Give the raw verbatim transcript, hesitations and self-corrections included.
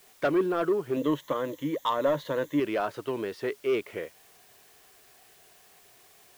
تمل ناڈو ہندوستان کی اعلیٰ صنعتی ریاستوں میں سے ایک ہے۔